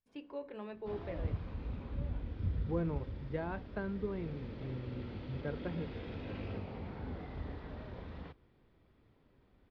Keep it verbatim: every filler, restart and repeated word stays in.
Chico que no me puedo perder. Bueno, ya estando en, en, en Cartagena,